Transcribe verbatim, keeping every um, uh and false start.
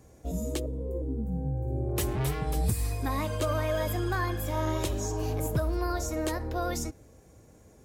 My boy was a montage, a slow motion love potion.